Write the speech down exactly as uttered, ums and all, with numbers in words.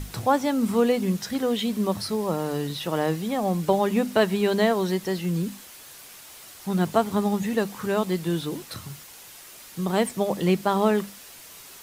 troisième volet d'une trilogie de morceaux euh, sur la vie en banlieue pavillonnaire aux États-Unis. On n'a pas vraiment vu la couleur des deux autres. Bref, bon, les paroles